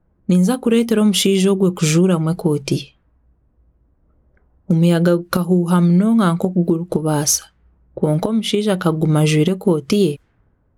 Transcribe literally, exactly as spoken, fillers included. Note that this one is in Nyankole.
ninza kureetera omushaija ogwe kujuuramu ekooti ye. Omuyaga gukahuuha munonga nk'oku gurikubaasa, kwonka omushaija akaguma ajwaire ekooti ye.